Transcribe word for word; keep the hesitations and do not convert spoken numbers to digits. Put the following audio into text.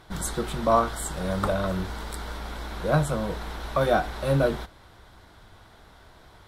description box, and um, yeah, so, oh yeah, and I